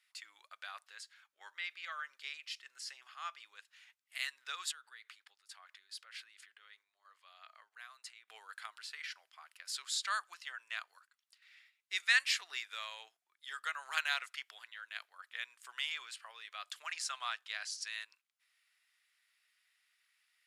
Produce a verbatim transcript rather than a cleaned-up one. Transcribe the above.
to about this, or maybe are engaged in the same hobby with, and those are great people to talk to, especially if you're doing more of a, a roundtable or a conversational podcast. So start with your network. Eventually, though, you're going to run out of people in your network, and for me, it was probably about twenty some odd guests in.